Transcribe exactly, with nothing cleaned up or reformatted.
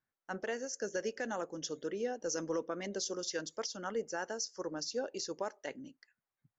Empreses que es dediquen a la consultoria, desenvolupament de solucions personalitzades, formació i suport tècnic.